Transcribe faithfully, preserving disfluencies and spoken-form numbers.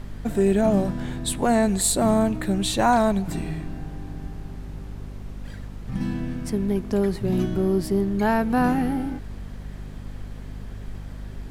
Of it all is when the sun comes shining through, to make those rainbows in my mind.